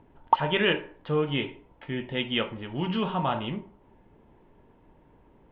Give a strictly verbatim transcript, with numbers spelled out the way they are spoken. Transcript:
자기를 저기 그 대기업 이제 우주 하마님